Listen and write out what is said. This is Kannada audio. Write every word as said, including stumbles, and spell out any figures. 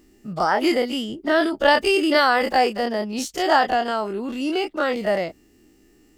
ಬಾಲ್ಯದಲ್ಲಿ ನಾನು ಪ್ರತಿದಿನ ಆಡ್ತಾ ಇದ್ದ ನನ್ ಇಷ್ಟದ ಆಟನ ಅವ್ರು ರೀಮೇಕ್ ಮಾಡಿದ್ದಾರೆ.